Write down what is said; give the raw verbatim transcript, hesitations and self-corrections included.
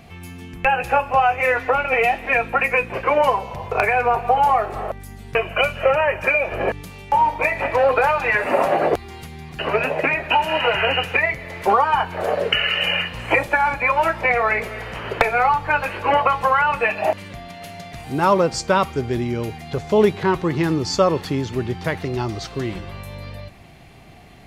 Got a couple out here in front of me. Actually, a pretty good school. I got about four. Some good size, too. All big school down here. With this big boulder, there's a big rock just out of the ordinary, and they're all kind of schooled up around it. Now let's stop the video to fully comprehend the subtleties we're detecting on the screen.